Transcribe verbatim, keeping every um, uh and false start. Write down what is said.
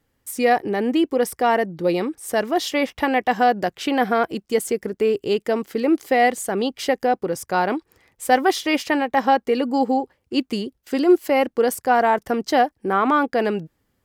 स्य नन्दीपुरस्कारद्वयं, सर्वश्रेष्ठनटः दक्षिणः इत्यस्य कृते एकं फिल्मफेयर समीक्षक पुरस्कारं, सर्वश्रेष्ठनटः तेलुगुः इति फिल्मफेयर पुरस्कारार्थं च नामाङ्कनम्।